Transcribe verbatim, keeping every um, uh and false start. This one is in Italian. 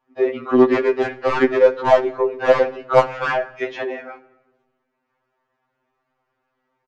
include venditori delle attuali contea di Corfe e Geneva.